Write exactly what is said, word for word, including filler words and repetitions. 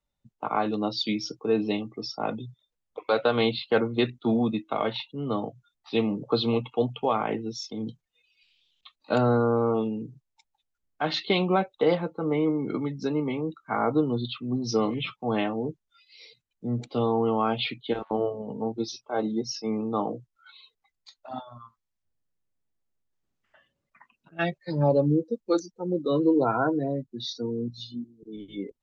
Itália ou na Suíça, por exemplo, sabe? Completamente quero ver tudo e tal. Acho que não. Seriam coisas muito pontuais, assim. Ahn, Acho que a Inglaterra também eu me desanimei um bocado nos últimos anos com ela. Então eu acho que eu não, não visitaria, assim, não. Ai, cara, muita coisa tá mudando lá, né? Questão de